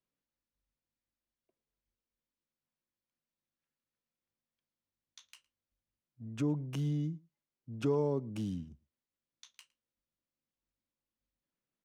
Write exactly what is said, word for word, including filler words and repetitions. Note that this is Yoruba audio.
Jogi, jọ́ọ̀gì.